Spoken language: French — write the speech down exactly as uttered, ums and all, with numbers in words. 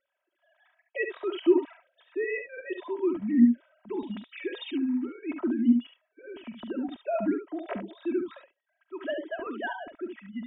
Être sauf, c'est être revenu dans une situation économique suffisamment stable pour rembourser le prêt. Donc là, ça revient à ce que tu disais.